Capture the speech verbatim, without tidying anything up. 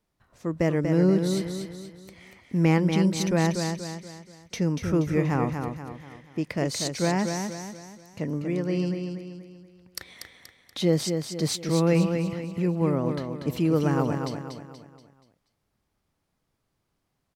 for better, better moods, moods, managing, managing stress, stress to improve, to improve your health. Your health. Because, because stress, stress can really, really just, just destroy, destroy your world if you allow, if you allow it. it.